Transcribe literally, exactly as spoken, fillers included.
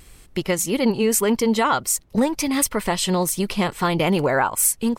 Because you didn't use LinkedIn Jobs. LinkedIn has professionals you can't find anywhere else, including